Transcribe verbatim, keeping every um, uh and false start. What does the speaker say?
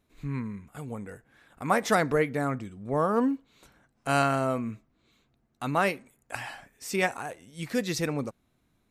Hmm, I wonder. I might try and break down and do the worm. Um, I might... See, I, I, you could just hit him with a